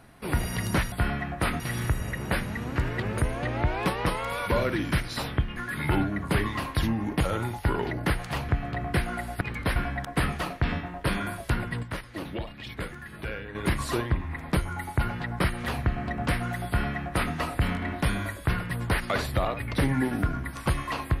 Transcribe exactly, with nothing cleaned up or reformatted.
Bodies moving to and fro. Watch them dancing. I start to move.